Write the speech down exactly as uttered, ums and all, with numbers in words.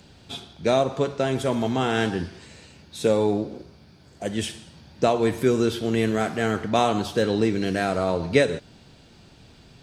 God will put things on my mind, and so I just thought we'd fill this one in right down at the bottom instead of leaving it out altogether.